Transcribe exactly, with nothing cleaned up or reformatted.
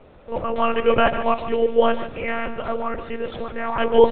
Well, I wanted to go back and watch the old one, and I wanted to see this one now. I will